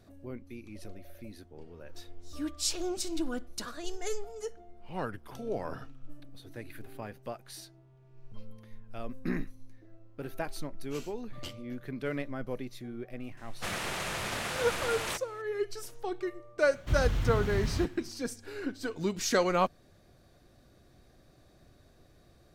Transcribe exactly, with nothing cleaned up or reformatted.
won't be easily feasible, will it? You change into a diamond? Hardcore. So thank you for the five bucks. Um, but if that's not doable, you can donate my body to any house. I'm sorry, I just fucking that that donation. It's just so, Loop showing up.